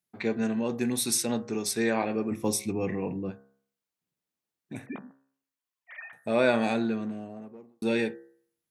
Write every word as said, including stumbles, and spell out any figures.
يا ابني انا مقضي نص السنه الدراسيه على باب الفصل بره والله. اه يا معلم، انا انا برضه زيك.